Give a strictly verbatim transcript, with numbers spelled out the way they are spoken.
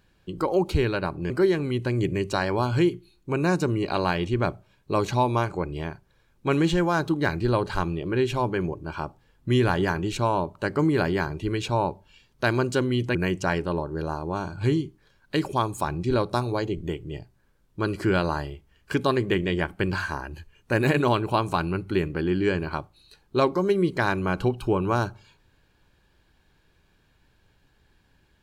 ก็โอเคระดับหนึ่งก็ยังมีตังหงิดในใจว่าเฮ้ยมันน่าจะมีอะไรที่แบบเราชอบมากกว่านี้มันไม่ใช่ว่าทุกอย่างที่เราทำเนี่ยไม่ได้ชอบไปหมดนะครับมีหลายอย่างที่ชอบแต่ก็มีหลายอย่างที่ไม่ชอบแต่มันจะมีในใจตลอดเวลาว่าเฮ้ยไอ้ความฝันที่เราตั้งไว้เด็กๆเนี่ยมันคืออะไรคือตอนเด็กๆเนี่ยอยากเป็นทหารแต่แน่นอนความฝันมันเปลี่ยนไปเรื่อยๆนะครับเราก็ไม่มีการมาทบทวนว่า